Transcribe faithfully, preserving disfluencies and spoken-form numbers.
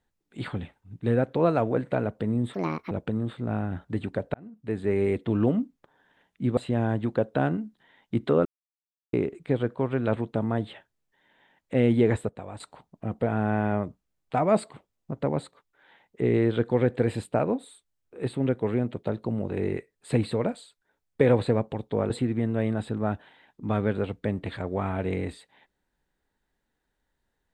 híjole, le da toda la vuelta a la península, a la península de Yucatán, desde Tulum, y va hacia Yucatán, y toda que, que recorre la ruta Maya, eh, llega hasta Tabasco, a, a Tabasco, a Tabasco. Eh, recorre tres estados, es un recorrido en total como de seis horas, pero se va por todas, las- ir viendo ahí en la selva, va a haber de repente jaguares,